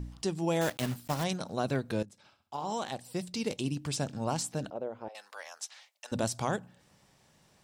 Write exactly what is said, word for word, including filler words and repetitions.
activewear, and fine leather goods, all at fifty to eighty percent less than other high-end brands. And the best part?